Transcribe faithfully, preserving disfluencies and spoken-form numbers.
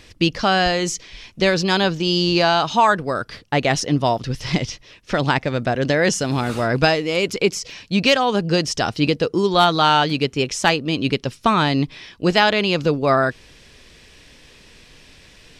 because there's none of the uh, hard work, I guess, involved with it, for lack of a better. There is some hard work, but it's it's you get all the good stuff. You get the ooh la la, you get the excitement, you get the fun without any of the work.